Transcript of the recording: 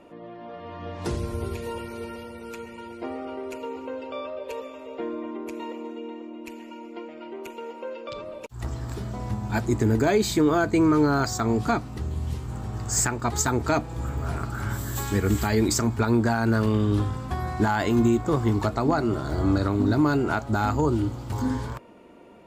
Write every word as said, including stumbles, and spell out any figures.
At ito na guys yung ating mga sangkap. Sangkap-sangkap. Uh, meron tayong isang plangga ng laing dito, yung katawan, uh, merong laman at dahon.